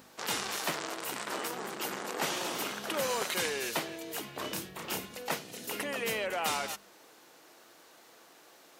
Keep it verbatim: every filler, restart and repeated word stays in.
Turkey. Clear out.